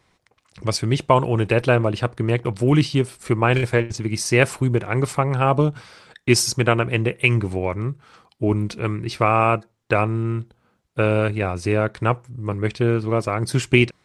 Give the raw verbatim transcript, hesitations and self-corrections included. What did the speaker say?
was für mich bauen ohne Deadline, weil ich habe gemerkt, obwohl ich hier für meine Verhältnisse wirklich sehr früh mit angefangen habe, ist es mir dann am Ende eng geworden. Und ähm, ich war dann äh, ja sehr knapp, man möchte sogar sagen, zu spät